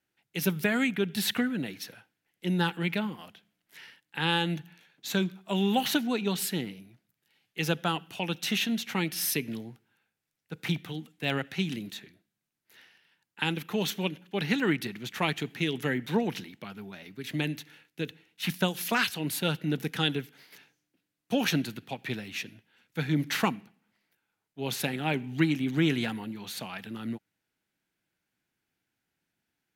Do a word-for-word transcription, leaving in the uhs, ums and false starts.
is a very good discriminator in that regard. And so a lot of what you're seeing is about politicians trying to signal the people they're appealing to. And of course, what, what Hillary did was try to appeal very broadly, by the way, which meant that she fell flat on certain of the kind of portions of the population for whom Trump was saying, I really, really am on your side, and I'm not.